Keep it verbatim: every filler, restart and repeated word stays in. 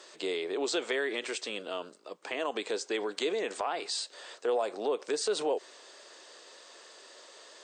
gave. It was a very interesting um, a panel because they were giving advice. They're like, look, this is what